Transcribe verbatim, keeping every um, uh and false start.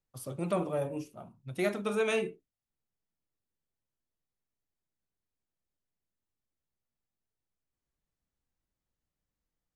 اصلك وانت ما بتغيروش، فاهم؟ النتيجه هتفضل زي ما هي.